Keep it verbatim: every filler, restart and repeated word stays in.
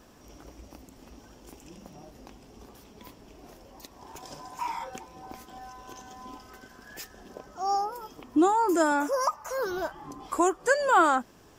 Ne oldu? Korktum. Korktun mu?